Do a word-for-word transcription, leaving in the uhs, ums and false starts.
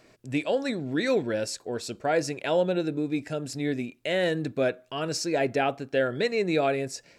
The only real risk or surprising element of the movie comes near the end, but honestly, I doubt that there are many in the audience